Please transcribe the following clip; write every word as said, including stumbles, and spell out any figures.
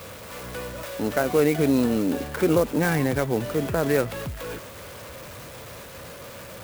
การกล้วยนี้ขึ้นขึ้นรถง่ายนะครับผมขึ้นแป๊บเดียว